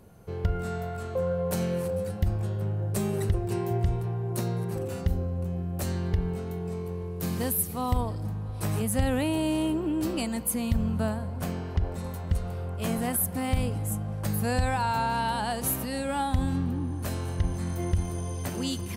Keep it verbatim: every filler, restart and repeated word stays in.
This fall is a ring in a timber, is a space for us to roam. We